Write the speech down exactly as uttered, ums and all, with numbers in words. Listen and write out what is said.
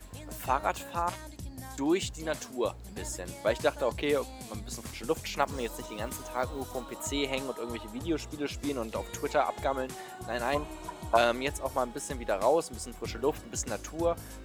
Fahrradfahren durch die Natur ein bisschen. Weil ich dachte, okay, mal ein bisschen frische Luft schnappen, jetzt nicht den ganzen Tag nur vor dem P C hängen und irgendwelche Videospiele spielen und auf Twitter abgammeln. Nein, nein. Ähm, jetzt auch mal ein bisschen wieder raus, ein bisschen frische Luft, ein bisschen Natur.